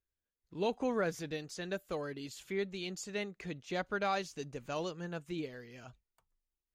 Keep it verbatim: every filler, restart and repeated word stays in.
Local residents and authorities feared the incident could jeopardize the development of the area.